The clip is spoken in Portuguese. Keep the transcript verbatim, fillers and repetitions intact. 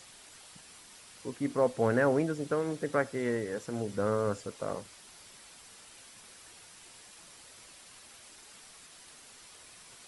o que propõe, né? O Windows, então não tem pra que essa mudança e tal.